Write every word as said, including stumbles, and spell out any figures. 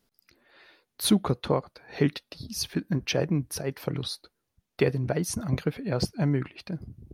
Zukertort hält dies für entscheidenden Zeitverlust, der den weißen Angriff erst ermöglichte.